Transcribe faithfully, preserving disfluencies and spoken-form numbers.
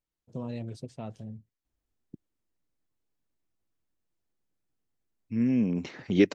तुम्हारे हमेशा साथ हैं। हम्म ये